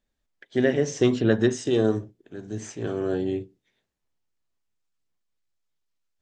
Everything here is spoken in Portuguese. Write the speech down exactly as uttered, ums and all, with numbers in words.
Porque ele é recente, ele é desse ano. Ele é desse ano aí.